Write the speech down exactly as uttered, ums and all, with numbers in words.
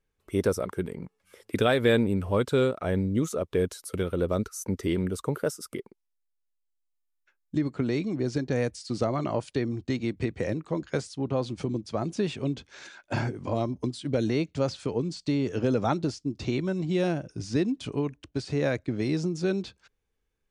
Peters ankündigen. Die drei werden Ihnen heute ein News-Update zu den relevantesten Themen des Kongresses geben. Liebe Kollegen, wir sind ja jetzt zusammen auf dem D G P P N-Kongress zwanzig fünfundzwanzig und äh, haben uns überlegt, was für uns die relevantesten Themen hier sind und bisher gewesen sind.